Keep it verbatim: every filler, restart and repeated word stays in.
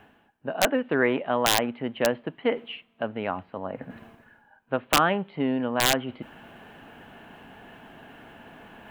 The other three allow you to adjust the pitch of the oscillator. The fine tune allows you to